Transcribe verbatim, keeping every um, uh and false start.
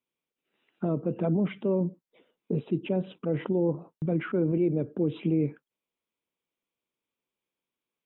потому что сейчас прошло большое время после